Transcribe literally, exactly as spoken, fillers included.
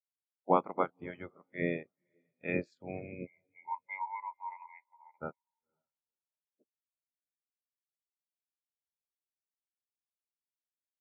cuatro partidos, yo creo que es un golpe duro sobre la mesa, la verdad.